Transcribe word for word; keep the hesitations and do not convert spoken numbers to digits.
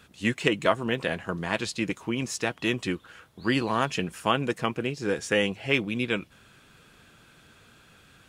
U K government and Her Majesty the Queen stepped in to relaunch and fund the company, to saying, hey, we need a